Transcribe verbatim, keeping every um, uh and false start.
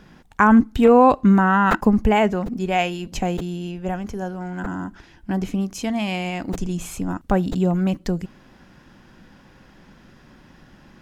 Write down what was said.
ampio ma completo, direi, ci hai veramente dato una, una definizione utilissima. Poi io ammetto che